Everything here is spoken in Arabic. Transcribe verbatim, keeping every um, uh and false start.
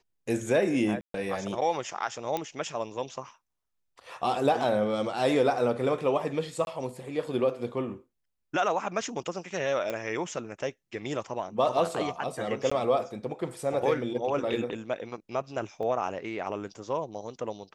ازاي عادي، عشان يعني؟ هو مش عشان هو مش ماشي على نظام صح. اه لا ال... أنا... ايوه لا انا بكلمك لو واحد ماشي صح مستحيل ياخد الوقت ده كله. لا لو واحد ماشي منتظم كده هي- هيوصل لنتائج جميله طبعا بقى طبعا، اي اسرع حد اسرع، انا بتكلم على هيمشي. الوقت، انت ممكن في ما سنه هو تعمل اللي ما انت هو بتقول عليه ال- ده. الم- مبنى الحوار على ايه؟ على الانتظام. ما هو انت لو